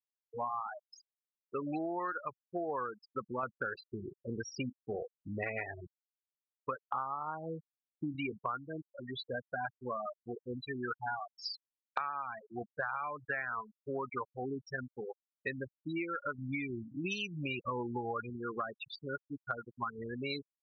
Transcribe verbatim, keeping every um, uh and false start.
lies. The Lord abhors the bloodthirsty and deceitful man. But I, through the abundance of your steadfast love, will enter your house. I will bow down toward your holy temple in the fear of you. Lead me, O Lord, in your righteousness because of my enemies.